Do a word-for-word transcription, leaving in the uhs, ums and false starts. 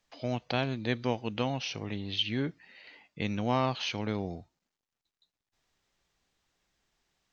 frontal débordant sur les yeux et noir sur le haut.